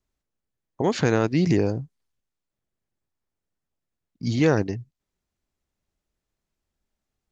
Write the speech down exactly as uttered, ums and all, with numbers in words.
Ama fena değil ya. İyi yani.